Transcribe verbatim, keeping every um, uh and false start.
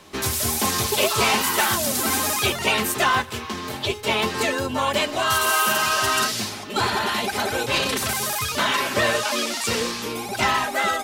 It can't stop, it can't stop, it can't do more than walk. My Karubi, my Ruby too.